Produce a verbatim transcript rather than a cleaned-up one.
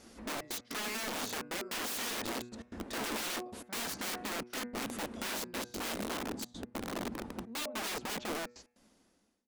Australians were refused to develop fast-acting treatment for poisonous liquids. Not as much of it